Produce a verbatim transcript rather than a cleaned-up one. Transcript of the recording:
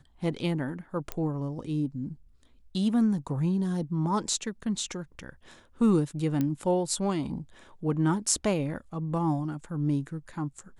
had entered her poor little Eden. Even the green-eyed monster constrictor, who, if given full swing, would not spare a bone of her meager comfort.